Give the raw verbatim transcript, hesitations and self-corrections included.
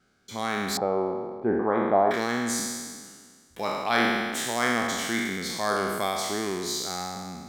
time, so they're great guidelines, but I try not to treat them as hard or fast rules. Um,